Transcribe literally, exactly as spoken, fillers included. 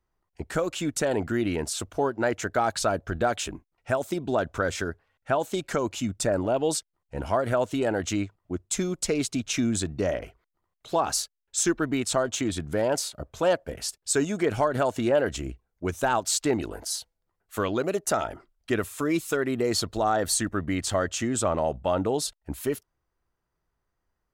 And Co Q ten ingredients support nitric oxide production, healthy blood pressure, healthy Co Q ten levels, and heart-healthy energy with two tasty chews a day. Plus, Super Beets Heart Chews Advance are plant-based, so you get heart-healthy energy without stimulants. For a limited time, get a free thirty-day supply of Super Beets Heart Chews on all bundles and fifty